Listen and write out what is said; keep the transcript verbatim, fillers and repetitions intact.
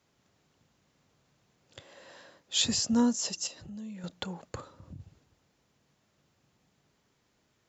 шестнадцать на ютуб